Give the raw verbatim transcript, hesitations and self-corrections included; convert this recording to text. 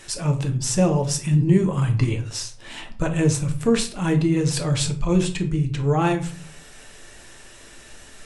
of themselves in new ideas. But as the first ideas are supposed to be derived